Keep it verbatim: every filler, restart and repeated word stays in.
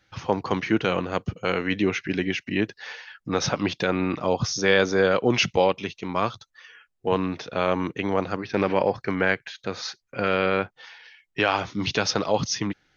vom Computer und habe äh, Videospiele gespielt. Und das hat mich dann auch sehr, sehr unsportlich gemacht. Und ähm, irgendwann habe ich dann aber auch gemerkt, dass äh, ja mich das dann auch ziemlich